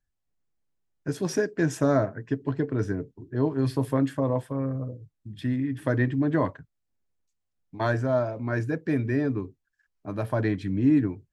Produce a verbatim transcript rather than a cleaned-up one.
Mas se você pensar, aqui, porque, por exemplo, eu, eu sou fã de farofa de, de farinha de mandioca, mas, a, mas dependendo a da farinha de milho,